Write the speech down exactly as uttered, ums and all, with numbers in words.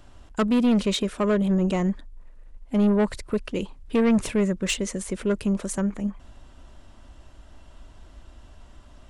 Obediently she followed him again, and he walked quickly, peering through the bushes as if looking for something.